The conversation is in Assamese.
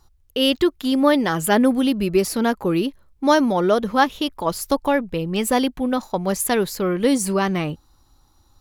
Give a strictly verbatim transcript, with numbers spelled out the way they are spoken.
এইটো কি মই নাজানো বুলি বিবেচনা কৰি মই মলত হোৱা সেই কষ্টকৰ বেমেজালিপূৰ্ণ সমস্যাৰ ওচৰলৈ যোৱা নাই।